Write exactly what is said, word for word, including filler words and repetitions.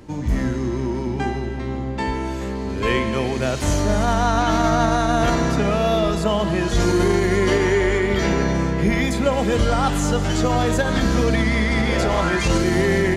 you. They know that Santa's on his way. He's loaded lots of toys and goodies on his sleigh.